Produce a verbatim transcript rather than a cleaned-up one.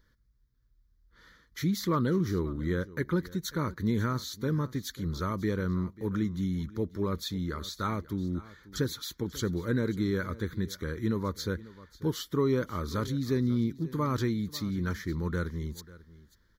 Čísla nelžou je eklektická kniha s tematickým záběrem od lidí, populací a států přes spotřebu energie a technické inovace, postroje a zařízení utvářející naši moderní